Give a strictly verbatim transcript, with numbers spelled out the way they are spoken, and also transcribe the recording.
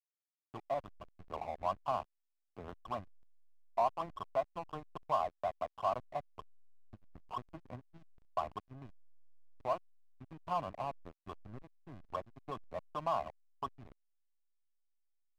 who ultimately go home on top. There is Swing, offering professional-grade supplies backed by product experts. You can quickly and easily find what you need. Plus, you can count on access to a committed team ready to go the extra mile for you.